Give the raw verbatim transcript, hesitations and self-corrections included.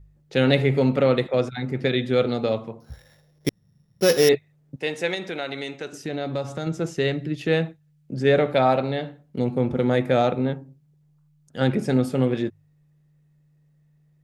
Cioè non è che compro le cose anche per il giorno dopo. E tendenzialmente un'alimentazione abbastanza semplice, zero carne, non compro mai carne, anche se non sono vegetariano.